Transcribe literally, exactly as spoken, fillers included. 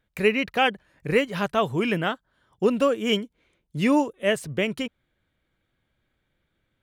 credit card ᱨᱮᱡ ᱦᱟᱛᱟᱣ ᱦᱩᱭ ᱞᱮᱱᱟ ᱩᱱᱫᱚ ᱤᱧ ᱤᱭᱩ ᱮᱥ ᱵᱮᱝᱠᱤᱝ